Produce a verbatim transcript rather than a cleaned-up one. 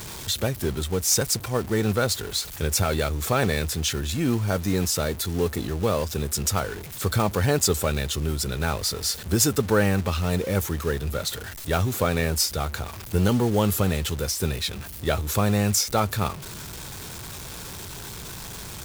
Perspective is what sets apart great investors, and it's how Yahoo Finance ensures you have the insight to look at your wealth in its entirety. For comprehensive financial news and analysis, visit the brand behind every great investor, yahoo finance dot com, the number one financial destination, yahoo finance dot com.